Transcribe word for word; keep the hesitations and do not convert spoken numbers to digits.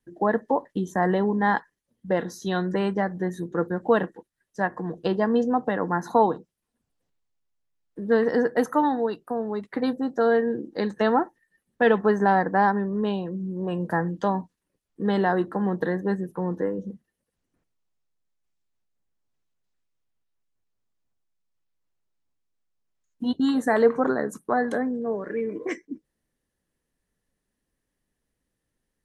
cuerpo y sale una versión de ella de su propio cuerpo. O sea, como ella misma, pero más joven. Entonces, es, es como muy, como muy creepy todo el, el tema, pero pues la verdad a mí me, me encantó. Me la vi como tres veces, como te dije. Y sale por la espalda, ay, no, horrible.